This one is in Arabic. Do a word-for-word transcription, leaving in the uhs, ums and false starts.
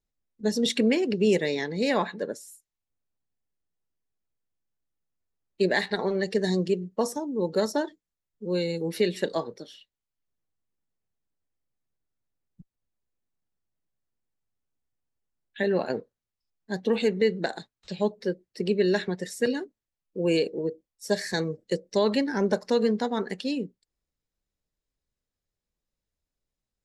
بس مش كمية كبيرة، يعني هي واحدة بس. يبقى احنا قلنا كده هنجيب بصل وجزر و- وفلفل أخضر. حلو قوي. هتروحي البيت بقى تحط، تجيب اللحمة تغسلها و... وتسخن الطاجن. عندك طاجن طبعا أكيد.